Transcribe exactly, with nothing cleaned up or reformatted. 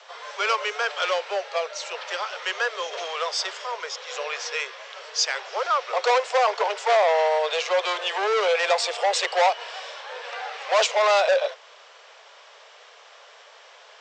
Mais non, mais même, alors bon, on parle sur le terrain, mais même au, au lancer franc, mais ce qu'ils ont laissé, c'est incroyable. Encore une fois, encore une fois, en, des joueurs de haut niveau, les lancers francs, c'est quoi? Moi, je prends la... Euh,